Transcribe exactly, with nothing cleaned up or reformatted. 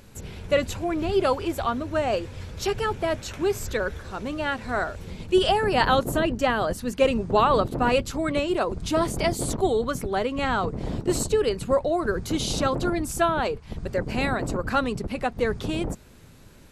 that a tornado is on the way. Check out that twister coming at her. The area outside Dallas was getting walloped by a tornado just as school was letting out. The students were ordered to shelter inside, but their parents were coming to pick up their kids.